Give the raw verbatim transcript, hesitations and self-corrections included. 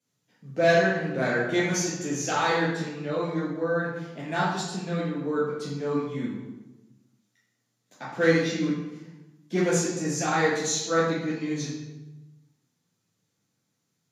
Better and better. Give us a desire to know your word, and not just to know your word, but to know you. I pray that you would give us a desire to spread the good news